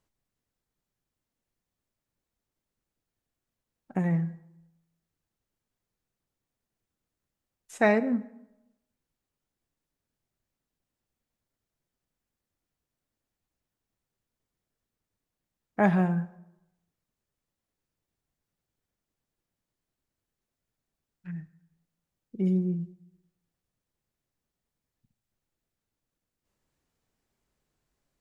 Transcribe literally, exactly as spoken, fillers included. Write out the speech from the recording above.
É. Sério? Aham. E,